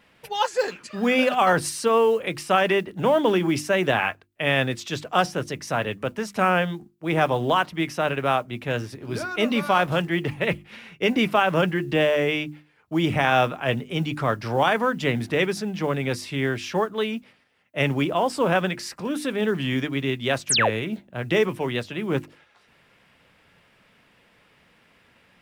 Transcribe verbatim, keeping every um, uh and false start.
wasn't. We are so excited. Normally we say that, and it's just us that's excited. But this time we have a lot to be excited about because it was yeah, Indy five hundred day. Indy five hundred day. We have an IndyCar driver, James Davison, joining us here shortly. And we also have an exclusive interview that we did yesterday, uh, day before yesterday, with